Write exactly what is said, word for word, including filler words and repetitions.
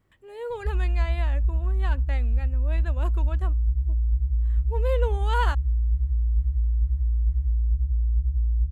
แล้วกูทำยังไงอ่ะกูไม่อยากแต่งกันนะเว้ยแต่ว่ากูก็ทำกูไม่รู้อ่ะ